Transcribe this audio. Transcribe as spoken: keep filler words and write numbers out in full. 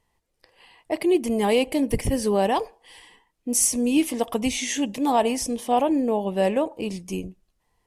Akken i d-nniɣ yakan deg tazwara, nessenyif leqdic icudden ɣer yisenfaren n uɣbalu ileddin.